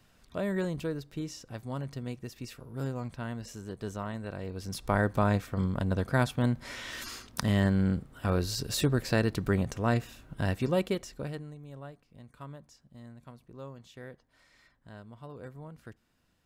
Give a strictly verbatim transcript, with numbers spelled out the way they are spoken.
Well, I really enjoyed this piece. I've wanted to make this piece for a really long time. This is a design that I was inspired by from another craftsman, and I was super excited to bring it to life. Uh, if you like it, go ahead and leave me a like and comment in the comments below and share it. Uh, mahalo everyone for